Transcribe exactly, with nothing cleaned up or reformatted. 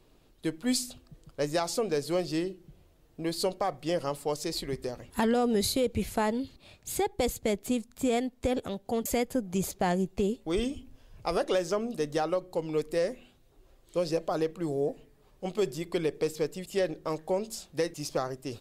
De plus, les actions des O N G ne sont pas bien renforcées sur le terrain. Alors, M. Epiphane, ces perspectives tiennent-elles en compte cette disparité? Oui, avec l'exemple des dialogues communautaires dont j'ai parlé plus haut, on peut dire que les perspectives tiennent en compte des disparités.